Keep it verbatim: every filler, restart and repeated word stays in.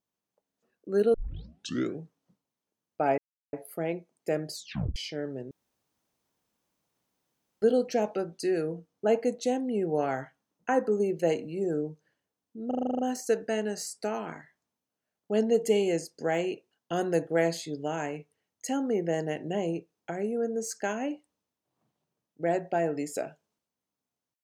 Little Jew by Frank Dempsey Sherman. Little drop of dew, like a gem you are. I believe that you must have been a star. When the day is bright, on the grass you lie. Tell me then at night, are you in the sky? Read by Lisa.